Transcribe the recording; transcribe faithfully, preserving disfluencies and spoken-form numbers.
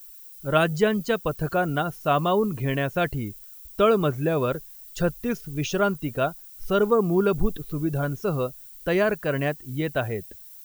राज्यांच्या पथकांना सामावून घेण्यासाठी तळमजल्यावर छत्तीस विश्रांतिका सर्व मूलभूत सुविधांसह तयार करण्यात येत आहेत.